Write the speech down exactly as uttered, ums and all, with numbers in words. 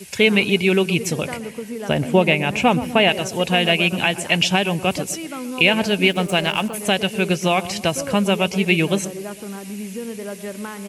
extreme Ideologie zurück. Sein Vorgänger Trump feiert das Urteil dagegen als Entscheidung Gottes. Er hatte während seiner Amtszeit dafür gesorgt, dass konservative Juristen